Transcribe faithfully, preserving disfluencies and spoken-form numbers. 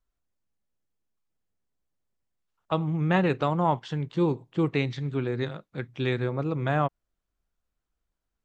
अब मैं देता हूँ ना ऑप्शन, क्यों क्यों टेंशन क्यों ले रहे हो ले रहे हो मतलब मैं